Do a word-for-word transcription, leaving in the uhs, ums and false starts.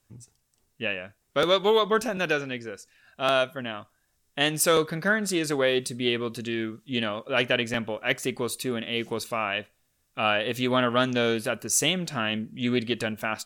Yeah, yeah. But, but, but we'll pretend that doesn't exist uh, for now. And so concurrency is a way to be able to do, you know, like that example, x equals two and a equals five. Uh, if you want to run those at the same time, you would get done faster.